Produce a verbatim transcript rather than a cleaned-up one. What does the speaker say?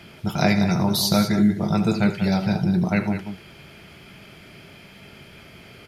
nach eigener Aussage über anderthalb Jahre an dem Album.